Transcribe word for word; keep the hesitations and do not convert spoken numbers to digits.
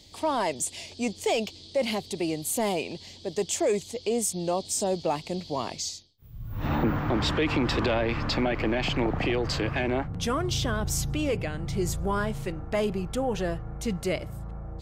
crimes. You'd think they'd have to be insane, but the truth is not so black and white. I'm speaking today to make a national appeal to Anna. John Sharp spear-gunned his wife and baby daughter to death.